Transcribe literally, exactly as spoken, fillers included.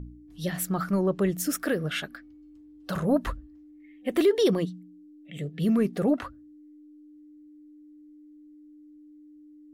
Я смахнула пыльцу с крылышек. Труп? Это любимый. Любимый труп?